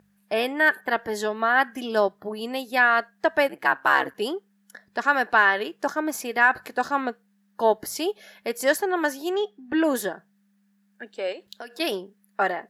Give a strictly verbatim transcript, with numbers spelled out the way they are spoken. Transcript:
ένα τραπεζομάντιλο που είναι για τα παιδικά πάρτι. Το είχαμε πάρει, το είχαμε σιράπ και το είχαμε κόψει έτσι ώστε να μας γίνει μπλούζα. Οκ. Okay. Οκ. Okay. Ωραία.